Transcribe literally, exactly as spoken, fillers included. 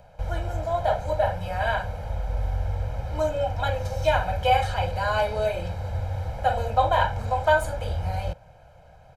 เฮ้ยมึงโง่แต่พูดแบบเนี้ยมึงมันทุกอย่างมันแก้ไขได้เว้ยแต่มึงต้องแบบมึงต้องตั้งสติไง